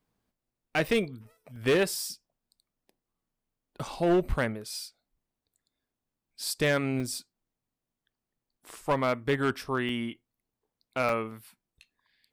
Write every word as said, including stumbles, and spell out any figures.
I think this whole premise stems from a bigger tree of